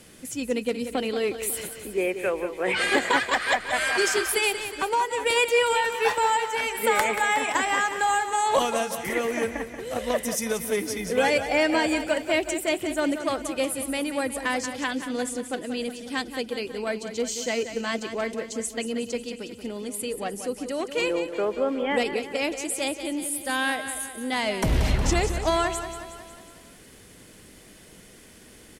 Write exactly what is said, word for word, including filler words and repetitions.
So you're going to give me funny looks? Yeah, probably. You should say, I'm on the radio, everybody. It's yeah. all right, I am normal. Oh, that's brilliant. I'd love to see their faces. Right, Emma, you've got thirty seconds on the clock to guess as many words as you can from the list in front of me. And if you can't figure out the word, you just shout the magic word, which is thingamajiggy, but you can only say it once. Okie dokie? No problem, yeah. Right, your thirty seconds starts now. Truth or...